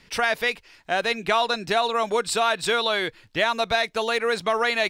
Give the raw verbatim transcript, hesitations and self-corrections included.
Traffic, uh, then Golden Delta and Woodside Zulu. Down the back, the leader is Marina.